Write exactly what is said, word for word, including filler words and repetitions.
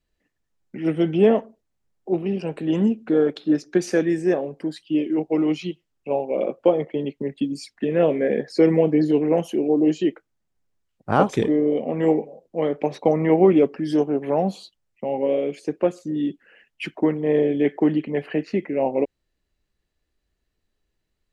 Je veux bien ouvrir une clinique euh, qui est spécialisée en tout ce qui est urologie. Genre, euh, pas une clinique multidisciplinaire, mais seulement des urgences urologiques. Ah, Parce ok. que en neuro, ouais, parce qu'en neuro, il y a plusieurs urgences. Genre, euh, je sais pas si tu connais les coliques néphrétiques. Genre,